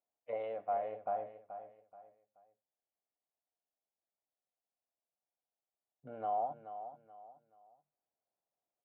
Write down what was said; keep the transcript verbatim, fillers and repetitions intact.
Epa, epa, epa, epa, epa, epa. No, no, no, no.